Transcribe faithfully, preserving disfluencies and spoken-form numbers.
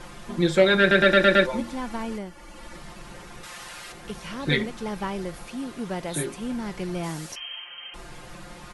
Mittlerweile. Ich habe mittlerweile viel über das Thema gelernt.